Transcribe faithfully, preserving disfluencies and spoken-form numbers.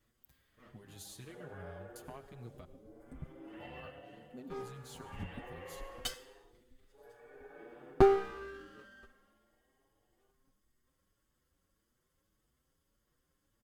We're just sitting around talking about art and using certain methods.